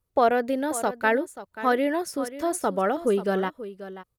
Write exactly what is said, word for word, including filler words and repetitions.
ପରଦିନ ସକାଳୁ ହରିଣ ସୁସ୍ଥ ସବଳ ହୋଇଗଲା ।